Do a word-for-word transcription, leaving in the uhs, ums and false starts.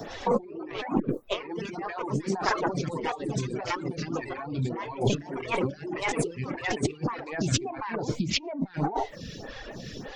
Y sin embargo,